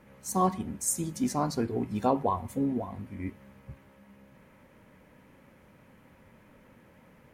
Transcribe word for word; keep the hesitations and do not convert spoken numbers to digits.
沙田獅子山隧道而家橫風橫雨